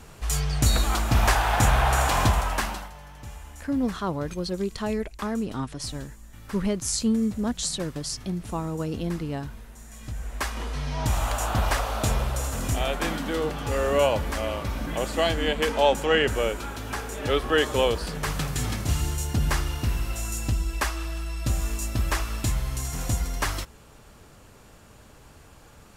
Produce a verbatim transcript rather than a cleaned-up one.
Colonel Howard was a retired Army officer who had seen much service in faraway India. I didn't do very well. Uh, I was trying to hit all three, but it was pretty close.